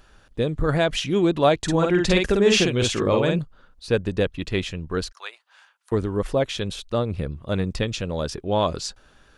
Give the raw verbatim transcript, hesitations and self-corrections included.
"Then perhaps you would like to undertake the mission, Mister Owen," said the deputation briskly, for the reflection stung him, unintentional as it was.